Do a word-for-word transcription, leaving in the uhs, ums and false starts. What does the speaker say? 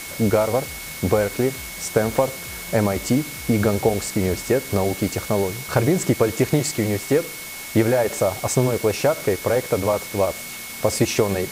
Гарвард, Беркли, Стэнфорд, эм ай ти и Гонконгский университет науки и технологий. Харбинский политехнический университет является основной площадкой проекта двадцать двадцать, посвященной